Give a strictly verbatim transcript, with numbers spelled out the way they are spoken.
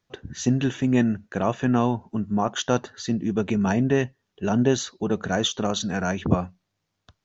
Sindelfingen, Grafenau und Markstadt sind über Gemeinde-, Landes- oder Kreisstraßen erreichbar.